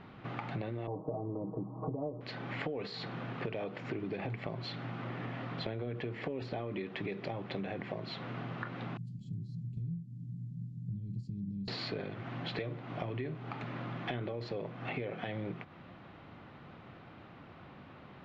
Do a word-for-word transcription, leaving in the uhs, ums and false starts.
And then also I'm going to put out, force put out through the headphones. So I'm going to force audio to get out on the headphones. It's uh, still audio. And also here I'm